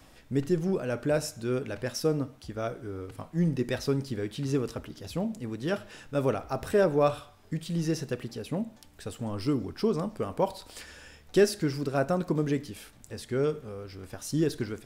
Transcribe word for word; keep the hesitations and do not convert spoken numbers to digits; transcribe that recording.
Mettez-vous à la place de la personne qui va, euh, enfin une des personnes qui va utiliser votre application et vous dire, ben voilà, après avoir utilisé cette application, que ce soit un jeu ou autre chose, hein, peu importe, qu'est-ce que je voudrais atteindre comme objectif? Est-ce que euh, je veux faire ci? Est-ce que je veux faire